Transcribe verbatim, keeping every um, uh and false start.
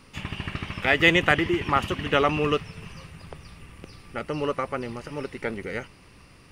Kayaknya ini tadi di, masuk di dalam mulut. Nggak tahu mulut apa nih, masa mulut ikan juga ya?